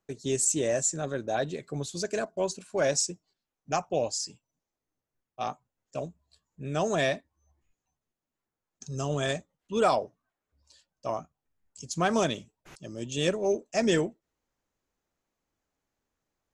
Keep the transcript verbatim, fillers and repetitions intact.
que esse S, na verdade, é como se fosse aquele apóstrofo S da posse. Tá? Então, não é, não é plural. Então, it's my money. É meu dinheiro ou é meu.